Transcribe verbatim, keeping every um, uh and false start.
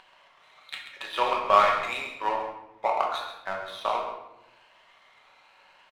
It is owned by Dean Brook Fox and Son.